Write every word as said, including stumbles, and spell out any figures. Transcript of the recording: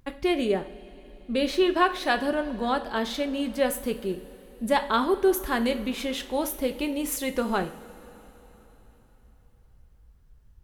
Bacteria বেশিরভাগ সাধারণ গঁদ আসে নির্যাস থেকে, যা আহত স্থানের বিশেষ কোষ থেকে নিঃসৃত হয়।